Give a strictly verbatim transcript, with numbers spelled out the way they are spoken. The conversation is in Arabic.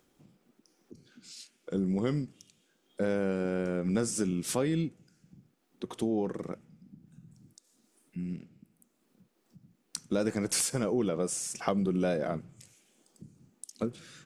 المهم آه منزل فايل دكتور مم. لا دي كانت في سنة أولى بس الحمد لله يعني.